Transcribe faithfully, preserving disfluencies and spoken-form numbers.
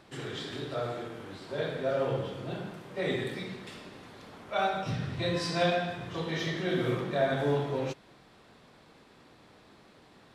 Süreçleri takip etmemizde yarar olacağını teyit ettik. Ben kendisine çok teşekkür ediyorum. Yani bu konuş